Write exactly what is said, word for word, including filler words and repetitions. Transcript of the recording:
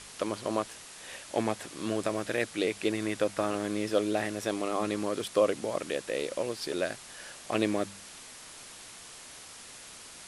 ottamassa omat, omat muutamat repliikkini, niin, tota, noin, niin se oli lähinnä semmoinen animoitu storyboardi, että ei ollut silleen animaatio